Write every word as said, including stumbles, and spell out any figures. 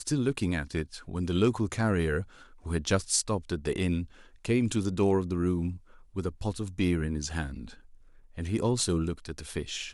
still looking at it when the local carrier, who had just stopped at the inn, came to the door of the room with a pot of beer in his hand, and he also looked at the fish.